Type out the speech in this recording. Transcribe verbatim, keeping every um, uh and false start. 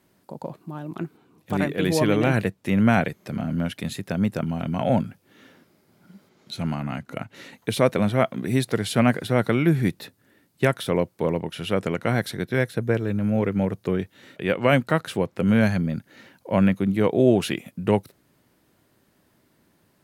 koko maailman parempi Eli, eli sillä lähdettiin määrittämään myöskin sitä, mitä maailma on samaan aikaan. Jos ajatellaan, historiassa on aika, se on aika lyhyt jakso loppujen lopuksi. Jos ajatellaan kahdeksankymmentäyhdeksän Berliinin muuri murtui ja vain kaksi vuotta myöhemmin on niin kuin jo uusi doktri.